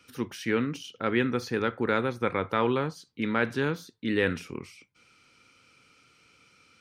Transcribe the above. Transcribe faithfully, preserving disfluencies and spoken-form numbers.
construccions havien de ser decorades de retaules, imatges i llenços.